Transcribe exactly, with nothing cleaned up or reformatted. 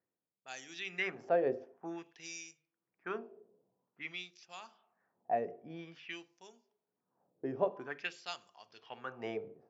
My username is Fu Tae-hyun, Jimmy Chua, and Lee Shu-pung. We hope to capture some of the common names.